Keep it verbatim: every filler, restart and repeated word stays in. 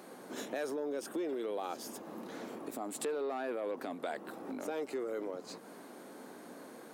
as long as Queen will last. If I'm still alive, I will come back. You know? Thank you very much.